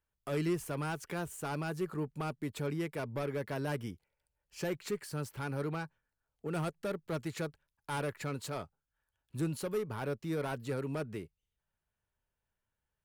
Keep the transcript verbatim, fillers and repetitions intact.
अहिले समाजका सामाजिक रूपमा पिछडिएका वर्गका लागि शैक्षिक संस्थानहरूमा उनहत्तर प्रतिशत आरक्षण छ, जुन सबै भारतीय राज्यहरूमध्ये